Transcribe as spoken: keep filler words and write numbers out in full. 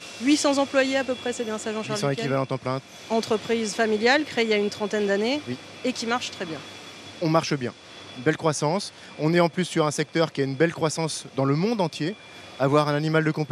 huit cents employés à peu près, c'est bien ça, Jean-Charles? huit cents équivalents temps plein. Entreprise familiale, créée il y a une trentaine d'années, oui. Et qui marche très bien. On marche bien, une belle croissance. On est en plus sur un secteur qui a une belle croissance dans le monde entier. Avoir un animal de compagnie